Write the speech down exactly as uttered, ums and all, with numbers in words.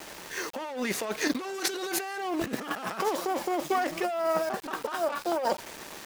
Holy fuck! No, it's another Venom! Oh my god! Oh.